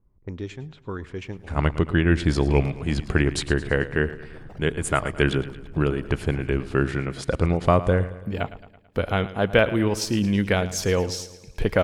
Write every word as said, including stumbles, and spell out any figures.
Conditions for efficient comic book readers. He's a little, he's a pretty obscure character. It's not like there's a really definitive version of Steppenwolf out there. Yeah, but I, I bet we will see New Gods sales pick up